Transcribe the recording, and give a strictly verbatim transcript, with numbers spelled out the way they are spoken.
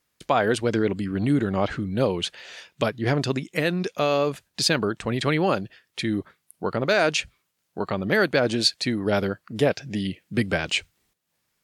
expires, whether it'll be renewed or not, who knows. But you have until the end of December twenty twenty-one to work on the badge, work on the merit badges to rather get the big badge.